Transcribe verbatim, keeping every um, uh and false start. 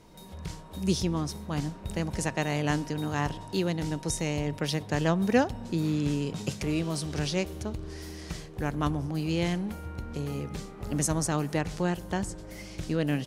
Dijimos, bueno, tenemos que sacar adelante un hogar. Y bueno, me puse el proyecto al hombro y escribimos un proyecto, lo armamos muy bien, eh, empezamos a golpear puertas y bueno,